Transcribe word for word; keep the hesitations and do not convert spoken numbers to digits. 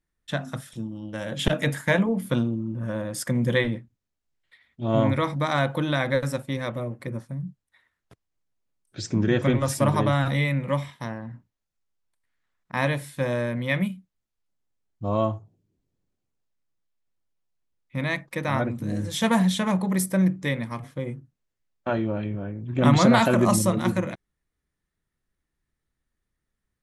شقة في ال- شقة خاله في الإسكندرية. اه. نروح بقى كل أجازة فيها بقى وكده، فاهم. في اسكندريه فين كنا في الصراحة اسكندريه؟ بقى إيه نروح، آه، عارف آه، ميامي. اه، هناك كده عارف عند مين. شبه شبه كوبري ستانلي التاني حرفيا. ايوه ايوه ايوه، جنب المهم شارع خالد آخر بن أصلا الوليد. آخر